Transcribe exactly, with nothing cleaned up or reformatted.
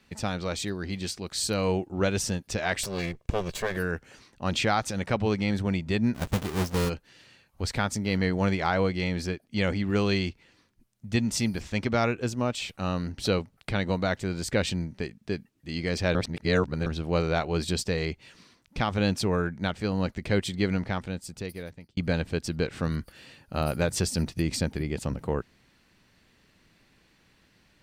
times last year where he just looked so reticent to actually pull the trigger on shots. And a couple of the games when he didn't, I think it was the Wisconsin game, maybe one of the Iowa games that, you know, he really didn't seem to think about it as much. Um, so kind of going back to the discussion that, that, that you guys had in terms of whether that was just a confidence or not feeling like the coach had given him confidence to take it. I think he benefits a bit from uh, that system to the extent that he gets on the court.